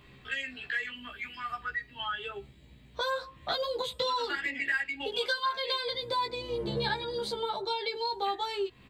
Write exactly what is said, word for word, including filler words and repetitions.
Ren, kayong yung mga kapatid mo ayaw. Ha? Anong gusto? Gusto sa akin ni daddy mo. Hindi ka nga kilala ni daddy. Hindi niya alam no sa mga ugali mo, babay.